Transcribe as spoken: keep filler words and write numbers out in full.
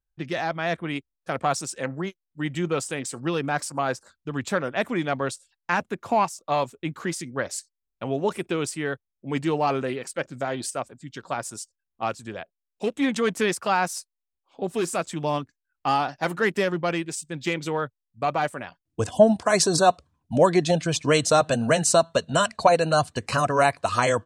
to get at my equity kind of process and re- redo those things to really maximize the return on equity numbers at the cost of increasing risk. And we'll look at those here when we do a lot of the expected value stuff in future classes uh, to do that. Hope you enjoyed today's class. Hopefully it's not too long. Uh, have a great day, everybody. This has been James Orr. Bye-bye for now. With home prices up, mortgage interest rates up, and rents up, but not quite enough to counteract the higher